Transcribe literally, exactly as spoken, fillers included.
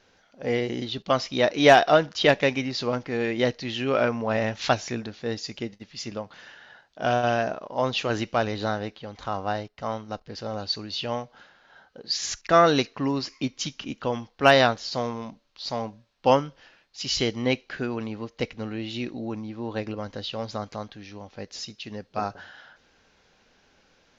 Et je pense qu'il y a, il y a un, il y a quelqu'un qui dit souvent qu'il y a toujours un moyen facile de faire ce qui est difficile. Donc, euh, on ne choisit pas les gens avec qui on travaille quand la personne a la solution. Quand les clauses éthiques et compliance sont, sont bonnes, si ce n'est qu'au niveau technologie ou au niveau réglementation, on s'entend toujours en fait. Si tu n'es pas